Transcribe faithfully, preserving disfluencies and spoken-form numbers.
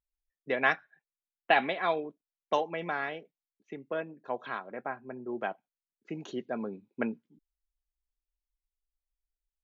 เดี๋ยวนะ แต่ไม่เอาโต๊ะไม้ ๆ ซิมเพิล ขาว ๆ ได้เปล่า? มันดูแบบสิ้นคิดอะมึง มัน